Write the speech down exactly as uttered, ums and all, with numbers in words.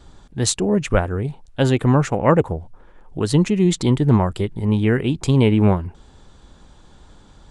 The storage battery, as a commercial article, was introduced into the market in the year eighteen eighty-one.